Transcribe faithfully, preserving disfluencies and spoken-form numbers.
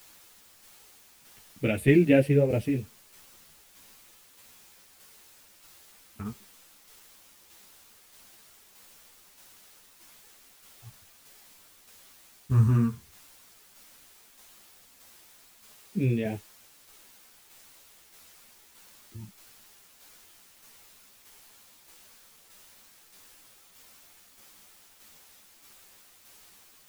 Brasil, ya has ido a Brasil. Ah, ujú. Mm, ya.